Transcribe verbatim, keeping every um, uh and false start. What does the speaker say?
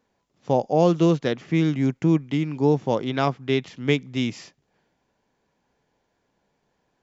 for all those that feel you two didn't go for enough dates make this